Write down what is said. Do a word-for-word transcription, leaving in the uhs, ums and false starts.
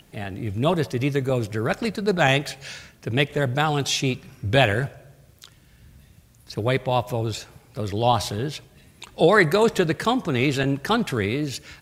And you've noticed it either goes directly to the banks to make their balance sheet better, to wipe off those, those losses, or it goes to the companies and countries